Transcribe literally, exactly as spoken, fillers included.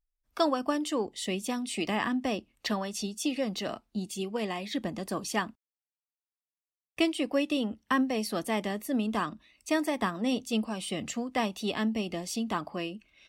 更为关注谁将取代安倍成为其继任者以及未来日本的走向。根据规定，安倍所在的自民党将在党内尽快选出代替安倍的新党魁，